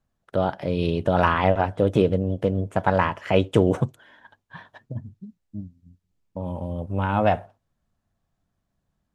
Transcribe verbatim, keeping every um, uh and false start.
ตัวไอตัวร้ายป่ะโจจิเป็นเป็นสัตว์ประหลาดไคจู อืมโอ้มาแบบ